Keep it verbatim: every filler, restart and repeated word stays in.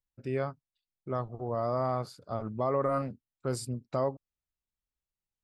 tía las jugadas al Valorant, pues estaba